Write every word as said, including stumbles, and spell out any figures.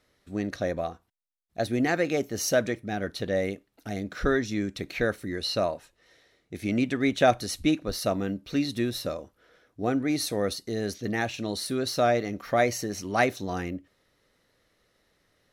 Win Claybaugh. As we navigate this subject matter today, I encourage you to care for yourself. If you need to reach out to speak with someone, please do so. One resource is the National Suicide and Crisis Lifeline.